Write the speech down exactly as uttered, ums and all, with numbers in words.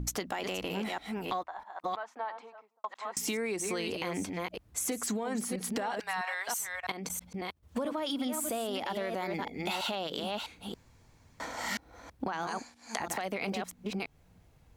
by dating, all the must not take yourself too seriously, and six one since that matters. And what do I even say other than hey? Well, that's why they're interested.